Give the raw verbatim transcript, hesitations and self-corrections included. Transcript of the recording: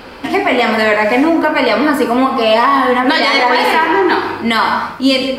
Es que peleamos, de verdad que nunca peleamos así como que, ah, una pelea. No, ya después de no. No, y el,